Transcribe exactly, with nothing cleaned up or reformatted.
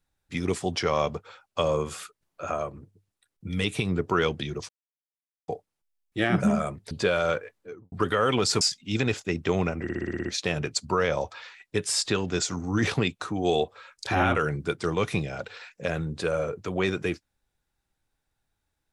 beautiful job of um, making the Braille beautiful. Yeah. Um, and, uh, regardless of, even if they don't understand it's Braille, it's still this really cool pattern yeah. that they're looking at. And uh, the way that they've